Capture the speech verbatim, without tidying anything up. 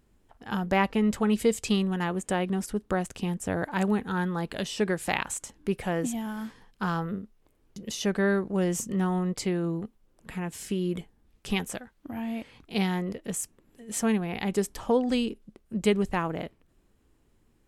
Uh, back in twenty fifteen, when I was diagnosed with breast cancer, I went on like a sugar fast because yeah. um, sugar was known to kind of feed cancer. Right. And so anyway, I just totally did without it.